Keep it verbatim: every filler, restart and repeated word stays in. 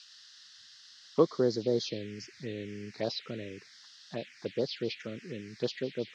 Book reservations in Gasconade at the best restaurant in District of